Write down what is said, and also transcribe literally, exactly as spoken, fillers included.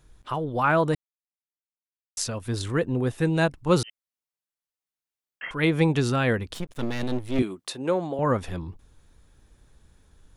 How wild the itself is written within that bosom. Craving desire to keep the man in view, to know more of him.